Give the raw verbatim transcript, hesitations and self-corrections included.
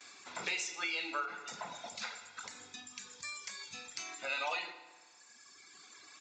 basically invert. And then all you